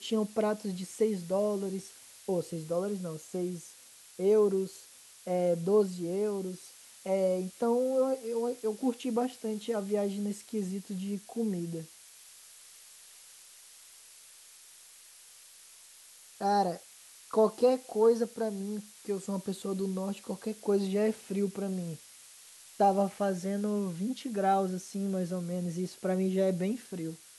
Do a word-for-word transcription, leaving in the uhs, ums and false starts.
tinham pratos de seis dólares, ou seis dólares não, seis euros, é, doze euros. É, então eu, eu, eu curti bastante a viagem nesse quesito de comida. Cara, qualquer coisa pra mim, que eu sou uma pessoa do norte, qualquer coisa já é frio pra mim. Tava fazendo vinte graus assim, mais ou menos, e isso pra mim já é bem frio.